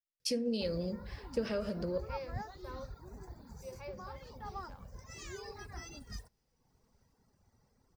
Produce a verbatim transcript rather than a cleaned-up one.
精灵，就还有很多。还有小，对，还有小。